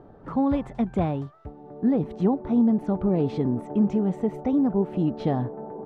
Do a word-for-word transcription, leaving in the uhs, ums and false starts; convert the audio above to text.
Call it a day. Lift your payments operations into a sustainable future.